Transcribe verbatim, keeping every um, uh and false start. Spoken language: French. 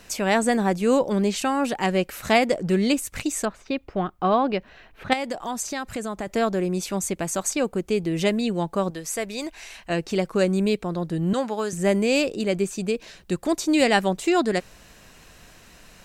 Sur AirZen Radio, on échange avec Fred de l'esprit sorcier point org. Fred, ancien présentateur de l'émission C'est pas sorcier, aux côtés de Jamy ou encore de Sabine, euh, qu'il a co-animé pendant de nombreuses années. Il a décidé de continuer à l'aventure de la...